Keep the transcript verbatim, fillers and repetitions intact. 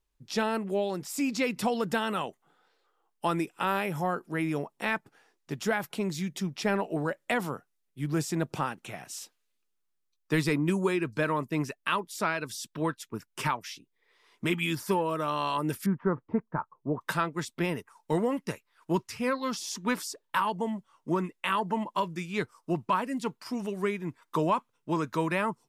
John Wall, and C J Toledano on the iHeartRadio app, the DraftKings YouTube channel, or wherever you listen to podcasts. There's a new way to bet on things outside of sports with Kalshi. Maybe you thought uh, on the future of TikTok. Will Congress ban it? Or won't they? Will Taylor Swift's album win Album of the Year? Will Biden's approval rating go up? Will it go down?